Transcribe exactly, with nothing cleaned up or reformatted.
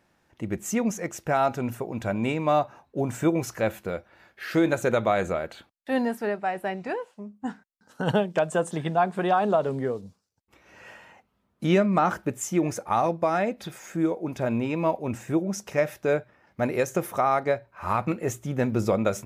die Beziehungsexpertin für Unternehmer und Führungskräfte. Schön, dass ihr dabei seid. Schön, dass wir dabei sein dürfen. Ganz herzlichen Dank für die Einladung, Jürgen. Ihr macht Beziehungsarbeit für Unternehmer und Führungskräfte. Meine erste Frage, haben es die denn besonders